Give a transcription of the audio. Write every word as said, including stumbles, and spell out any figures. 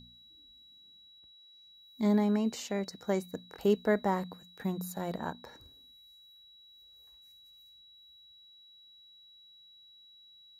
And I made sure to place the paper back with print side up.